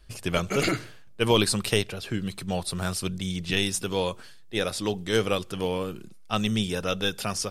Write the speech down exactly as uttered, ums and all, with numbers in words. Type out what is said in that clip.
eventet. Det var liksom caterat hur mycket mat som helst. Det var D Js, det var deras logga överallt. Det var animerade trans-